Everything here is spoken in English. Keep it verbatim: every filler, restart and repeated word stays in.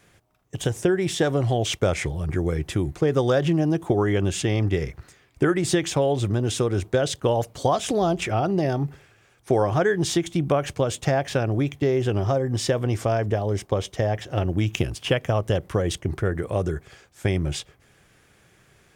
It's a thirty-seven hole special underway, too. Play the Legend and the Quarry on the same day. thirty-six holes of Minnesota's best golf plus lunch on them for one hundred sixty bucks plus tax on weekdays and one hundred seventy-five dollars plus tax on weekends. Check out that price compared to other famous